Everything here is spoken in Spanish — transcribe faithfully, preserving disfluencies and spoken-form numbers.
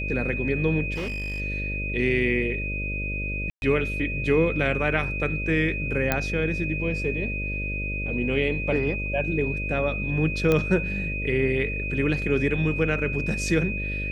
te la recomiendo mucho. Eh, yo, al fi- yo, la verdad, era bastante reacio a ver ese tipo de series. A mi novia en particular sí. le gustaba mucho eh, películas que no tienen muy buena reputación.